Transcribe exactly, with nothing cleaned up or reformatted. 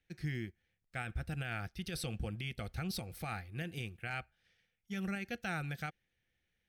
ก็คือการพัฒนาที่จะส่งผลดีต่อทั้งสองฝ่ายนั่นเองครับอย่างไรก็ตามนะครับ